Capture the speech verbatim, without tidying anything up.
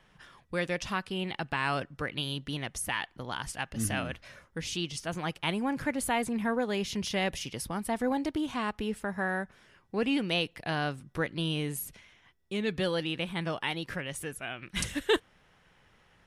where they're talking about Brittany being upset the last episode, mm-hmm. where she just doesn't like anyone criticizing her relationship. She just wants everyone to be happy for her. What do you make of Brittany's inability to handle any criticism?